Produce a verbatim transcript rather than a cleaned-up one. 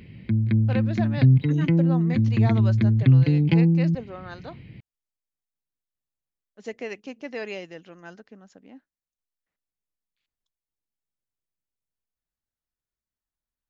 Para empezar, me, perdón, me ha intrigado bastante lo de qué, qué es del Ronaldo. O sea, ¿qué, qué, qué teoría hay del Ronaldo que no sabía?